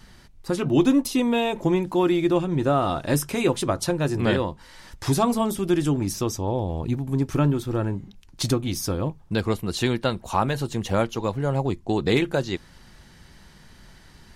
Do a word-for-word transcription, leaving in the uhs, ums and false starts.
사실 모든 팀의 고민거리이기도 합니다. 에스케이 역시 마찬가지인데요. 네. 부상 선수들이 조금 있어서 이 부분이 불안 요소라는 지적이 있어요. 네, 그렇습니다. 지금 일단 괌에서 지금 재활조가 훈련을 하고 있고 내일까지